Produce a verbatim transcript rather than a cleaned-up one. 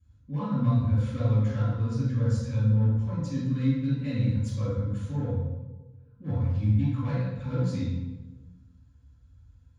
One among her fellow travellers addressed her more pointedly than any had spoken before. "Why, you be quite a posy!"